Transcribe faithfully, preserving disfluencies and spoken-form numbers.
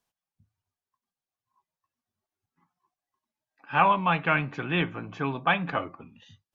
How am I going to live until the bank opens?